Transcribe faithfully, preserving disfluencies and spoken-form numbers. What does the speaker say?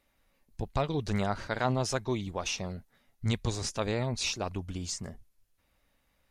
"Po paru dniach rana zagoiła się, nie pozostawiając śladu blizny."